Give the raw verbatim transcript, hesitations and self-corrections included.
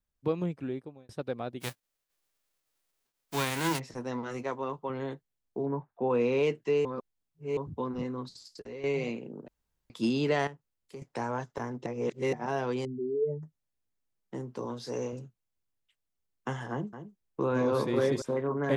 podemos incluir como esa temática? Bueno, en esa temática podemos poner unos cohetes, podemos poner, no sé, Shakira, que está bastante agregada hoy en día. Entonces, ajá, puede, no, sí, puede sí, ser sí. una...